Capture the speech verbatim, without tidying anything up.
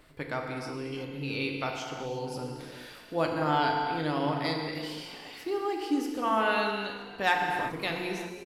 pick up easily, and he ate vegetables and whatnot, you know, and he, I feel like he's gone back and forth. Again, he's